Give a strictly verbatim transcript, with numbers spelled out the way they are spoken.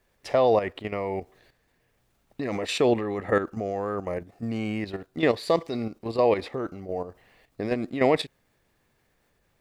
tell, like, you know, you know, my shoulder would hurt more, my knees, or, you know, something was always hurting more. And then, you know, once you